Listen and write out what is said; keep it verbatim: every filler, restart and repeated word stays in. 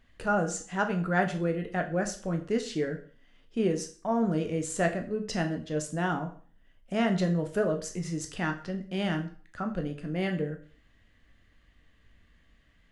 'Cause, having graduated at West Point this year, he is only a second lieutenant just now, and General Phillips is his captain and company commander.